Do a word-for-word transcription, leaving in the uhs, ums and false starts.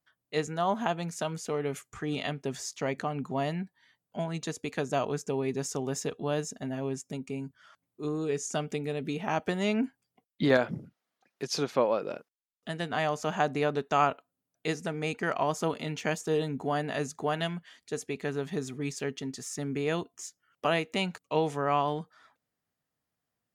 Is Null having some sort of preemptive strike on Gwen? Only just because that was the way the solicit was, and I was thinking, ooh, is something going to be happening? Yeah, it sort of felt like that. And then I also had the other thought, is the Maker also interested in Gwen as Gwenom just because of his research into symbiotes? But I think overall,